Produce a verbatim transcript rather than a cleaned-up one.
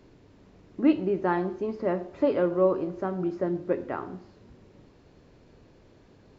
weak design seems to have played a role in some recent breakdowns